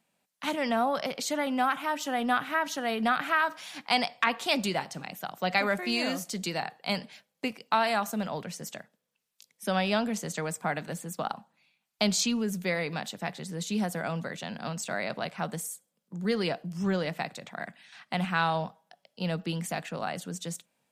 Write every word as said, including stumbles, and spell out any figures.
I don't know, should I not have, should I not have, should I not have? And I can't do that to myself. Like, Good I refuse to do that. And I also am an older sister. So my younger sister was part of this as well. And she was very much affected. So she has her own version, own story of like how this really, really affected her and how, you know, being sexualized was just